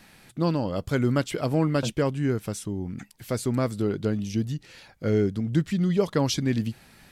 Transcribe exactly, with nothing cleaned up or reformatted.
Non, non, après le match, avant le match perdu face, au, face aux Mavs de, de jeudi, euh, donc depuis New York a enchaîné les victoires.